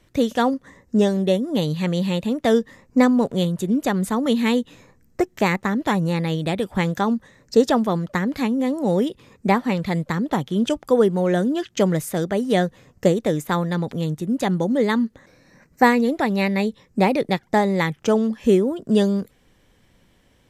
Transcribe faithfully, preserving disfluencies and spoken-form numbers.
thi công, nhưng đến ngày hai mươi hai tháng tư năm một nghìn chín trăm sáu mươi hai, tất cả tám tòa nhà này đã được hoàn công. Chỉ trong vòng tám tháng ngắn ngủi, đã hoàn thành tám tòa kiến trúc có quy mô lớn nhất trong lịch sử bấy giờ, kể từ sau năm một nghìn chín trăm bốn mươi lăm. Và những tòa nhà này đã được đặt tên là Trung Hiếu Nhân.